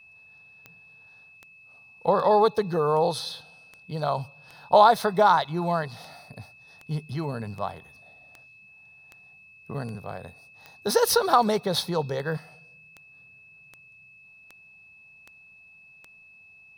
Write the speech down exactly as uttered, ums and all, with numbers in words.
Or, or with the girls, you know, oh, I forgot, you weren't, you, you weren't invited. You weren't invited. Does that somehow make us feel bigger?